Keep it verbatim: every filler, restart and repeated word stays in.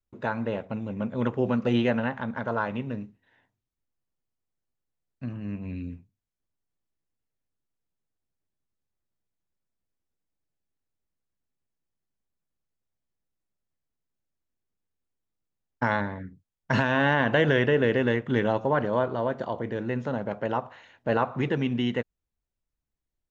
กลางแดดมันเหมือนมันอุณหภูมิมันตีกันนะนะอันอันตรายนิดนึงอืมอ่าอ่าได้เลยได้เลยได้เลยหรือเราก็ว่าเดี๋ยวว่าเราว่าจะออกไปเดินเล่นสักหน่อยแบบไปรับไปรับวิตามินดีจาก